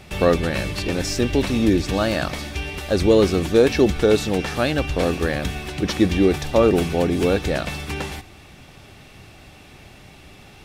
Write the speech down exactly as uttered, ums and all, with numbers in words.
programs in a simple-to-use layout, as well as a virtual personal trainer program which gives you a total body workout.